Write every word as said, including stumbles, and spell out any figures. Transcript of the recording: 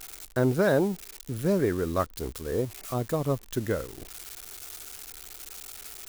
And then, very reluctantly, I got up to go.